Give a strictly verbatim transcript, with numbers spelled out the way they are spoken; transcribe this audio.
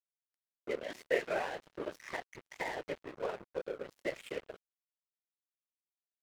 You must have had had prepared everyone for the reception.